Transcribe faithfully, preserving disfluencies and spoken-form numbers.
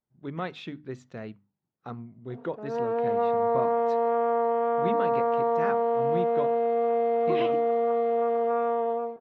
we might shoot this day and we've got this location, but we might get kicked out and we've got, you know,